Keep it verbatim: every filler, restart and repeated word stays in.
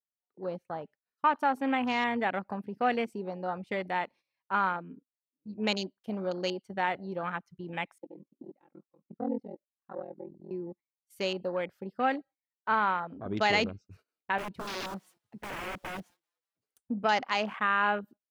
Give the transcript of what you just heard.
with like hot sauce in my hand, arroz con frijoles, even though I'm sure that um, many can relate to that. You don't have to be Mexican to eat arroz con frijoles, however you say the word frijol. Um, but I, but I have